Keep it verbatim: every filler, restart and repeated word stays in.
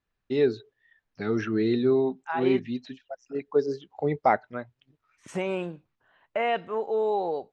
peso, então o joelho eu Aí evito de fazer coisas de com impacto, né. Sim. É, o o